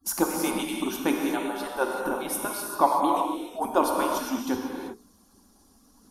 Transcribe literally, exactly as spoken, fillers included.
és que visitin i prospectin amb l'agenda d'entrevistes, com a mínim, un dels països objectius.